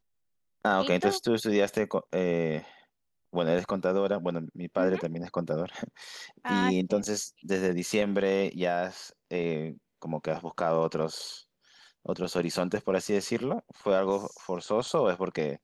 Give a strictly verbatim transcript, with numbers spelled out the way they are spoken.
Ah, ok, ¿Y entonces tú? tú estudiaste, co- eh, bueno, eres contadora, bueno, mi padre Ujú. también es contador, Ah, y sí. entonces desde diciembre ya has, eh, como que has buscado otros, otros horizontes, por así decirlo. ¿Fue algo forzoso o es porque